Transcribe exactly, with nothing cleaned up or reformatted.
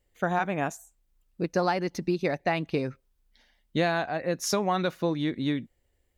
for having us. We're delighted to be here. Thank you. Yeah, it's so wonderful. You you